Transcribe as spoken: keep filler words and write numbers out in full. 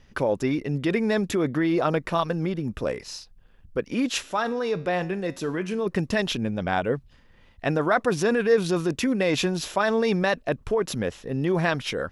difficulty in getting them to agree on a common meeting place, but each finally abandoned its original contention in the matter, and the representatives of the two nations finally met at Portsmouth in New Hampshire